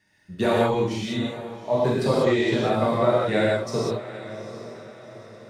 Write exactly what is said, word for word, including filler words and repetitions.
Białorusi, o tym, co dzieje się na frontach, jak co